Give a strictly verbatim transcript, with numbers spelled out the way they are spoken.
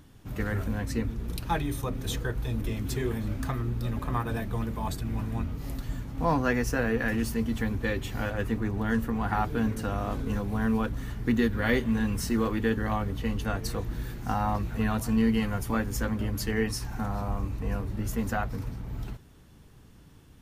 get ready for the next game. How do you flip the script in game two and come, you know, come out of that going to Boston one one? Well, like I said, I, I just think you turn the page. I, I think we learned from what happened, uh, you know, learn what we did right and then see what we did wrong and change that. So, um, you know, it's a new game. That's why it's a seven-game series. Um, you know, these things happen.